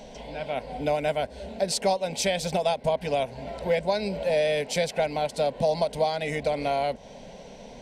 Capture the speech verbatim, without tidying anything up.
Never, no, never. In Scotland, chess is not that popular. We had one uh, chess grandmaster, Paul Motwani, who done a